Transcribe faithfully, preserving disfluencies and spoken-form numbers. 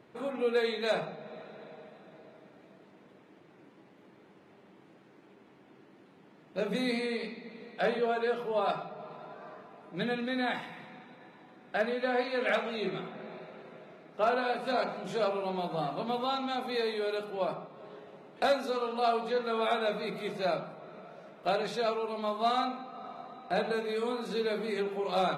كل ليلة ففيه أيها الإخوة من المنح الإلهية العظيمة. قال أتاكم شهر رمضان. رمضان ما فيه أيها الإخوة أنزل الله جل وعلا فيه كتاب. قال شهر رمضان الذي أنزل فيه القرآن.